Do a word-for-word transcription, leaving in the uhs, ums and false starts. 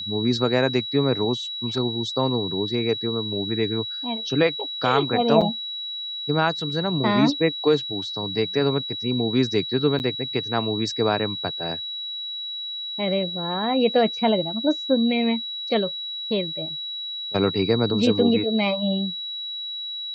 Movies वगैरह देखती हो? मैं रोज तुमसे पूछता हूँ, तुम रोज ये कहती हो मैं मूवी देख रही हूँ। अरे चलो एक काम करता अरे हूँ यार। कि मैं आज तुमसे ना मूवीज हाँ। पे क्विज पूछता हूँ, देखते हैं तुम्हें कितनी मूवीज देखती हो, तुम्हें देखते हैं कितना मूवीज के बारे में पता है। अरे वाह, ये तो अच्छा लग रहा है मतलब सुनने में। चलो खेलते हैं। चलो ठीक है, मैं तुमसे जीतूंगी मूवी तो मैं ही।